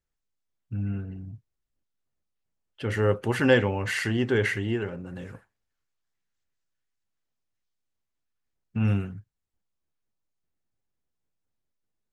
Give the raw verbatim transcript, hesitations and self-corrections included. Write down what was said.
嗯，就是不是那种十一对十一的人的那种。嗯